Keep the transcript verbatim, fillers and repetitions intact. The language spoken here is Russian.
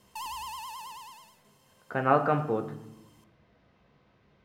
канал Компот.